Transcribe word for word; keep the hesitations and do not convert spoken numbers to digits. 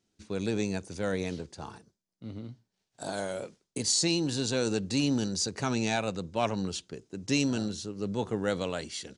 we're living at the very end of time. Mm-hmm. uh, it seems as though the demons are coming out of the bottomless pit, the demons of the book of Revelation.